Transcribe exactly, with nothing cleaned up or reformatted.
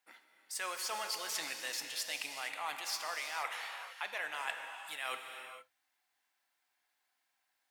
So if someone's listening to this and just thinking like, oh, I'm just starting out, I better not, you know,